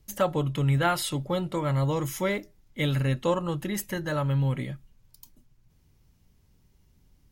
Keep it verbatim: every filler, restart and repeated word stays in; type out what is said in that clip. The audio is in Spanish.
En esta oportunidad su cuento ganador fue "El retorno triste de la memoria".